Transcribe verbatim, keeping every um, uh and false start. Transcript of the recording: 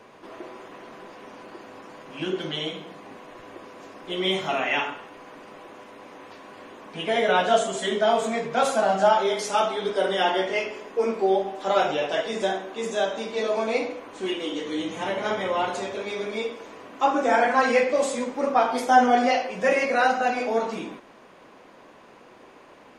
युद्ध में इन्हें हराया। ठीक है, एक राजा सुशील था, उसने दस राजा एक साथ युद्ध करने आ गए थे, उनको हरा दिया था। किस जा, किस जाति के लोगों ने? सुईनी के। तो ये ध्यान रखना, मेवाड़ क्षेत्र में होंगे। अब ध्यान रखना, ये तो शिवपुर पाकिस्तान वाली है, इधर एक राजधानी और थी,